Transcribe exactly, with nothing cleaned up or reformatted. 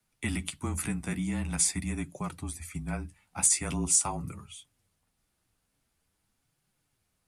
El equipo enfrentaría en la serie de cuartos de final a Seattle Sounders.